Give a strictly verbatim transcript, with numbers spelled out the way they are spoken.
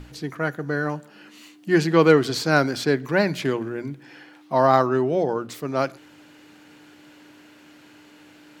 in Cracker Barrel. Years ago, there was a sign that said, "Grandchildren are our rewards for not..."